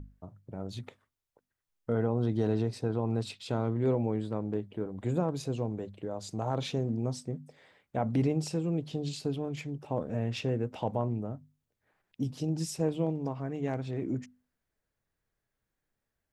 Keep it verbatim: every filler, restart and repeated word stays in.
Birazcık. Öyle olunca gelecek sezon ne çıkacağını biliyorum, o yüzden bekliyorum. Güzel bir sezon bekliyor aslında. Her şey nasıl diyeyim? Ya birinci sezon, ikinci sezon şimdi ta, e, şeyde tabanda. İkinci sezonda hani gerçekten üç